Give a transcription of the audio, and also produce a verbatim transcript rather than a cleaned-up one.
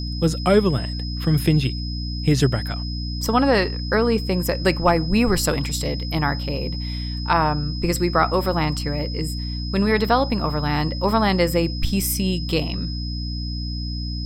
was overland from Finji. Here's Rebecca. So one of the early things that, like, why we were so interested in Arcade, um, because we brought Overland to it, is when we were developing Overland, Overland is a P C game.